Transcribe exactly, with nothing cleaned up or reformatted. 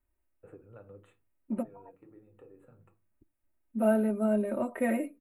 hacer en la noche. Va- De verdad que es bien interesante. Vale, vale, ok.